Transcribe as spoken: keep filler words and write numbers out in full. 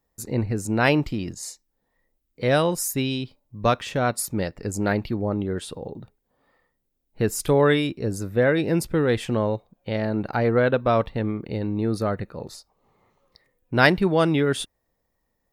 in his nineties. L C Buckshot Smith is ninety-one years old. His story is very inspirational, and I read about him in news articles. ninety-one years